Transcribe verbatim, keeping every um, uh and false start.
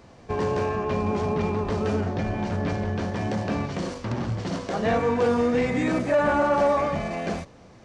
I never will leave you, girl.